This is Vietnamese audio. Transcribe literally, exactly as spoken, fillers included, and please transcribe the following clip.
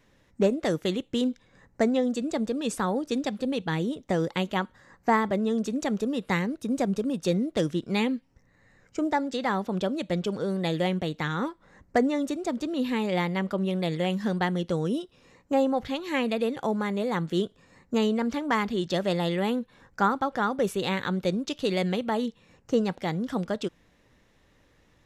Đến từ Philippines, bệnh nhân chín trăm chín mươi sáu chín trăm chín mươi bảy từ Ai Cập và bệnh nhân chín trăm chín mươi tám chín trăm chín mươi chín từ Việt Nam. Trung tâm Chỉ đạo Phòng chống dịch bệnh Trung ương Đài Loan bày tỏ, bệnh nhân chín trăm chín mươi hai là nam công dân Đài Loan hơn ba mươi tuổi. Ngày một tháng hai đã đến Oman để làm việc. Ngày năm tháng ba thì trở về Đài Loan, có báo cáo pê xê rờ âm tính trước khi lên máy bay. Khi nhập cảnh không có triệu